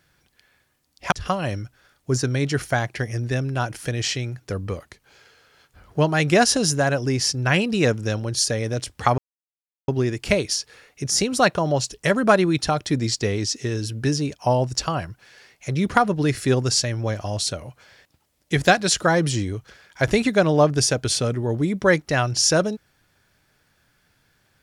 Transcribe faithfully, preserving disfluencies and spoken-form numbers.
How time was a major factor in them not finishing their book. Well, my guess is that at least ninety of them would say that's probably the case. It seems like almost everybody we talk to these days is busy all the time, and you probably feel the same way also. If that describes you, I think you're going to love this episode where we break down seven